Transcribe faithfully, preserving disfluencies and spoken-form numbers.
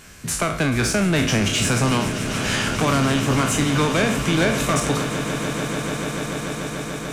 Startem wiosennej części sezonu. Pora na informacje ligowe. W Pile trwa spotkanie.